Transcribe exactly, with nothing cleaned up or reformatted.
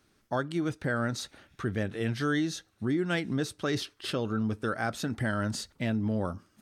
Argue with parents, prevent injuries, reunite misplaced children with their absent parents, and more.